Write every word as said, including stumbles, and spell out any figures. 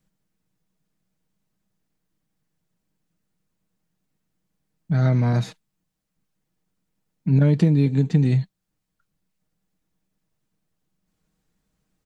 Ah, massa. Não entendi, entendi.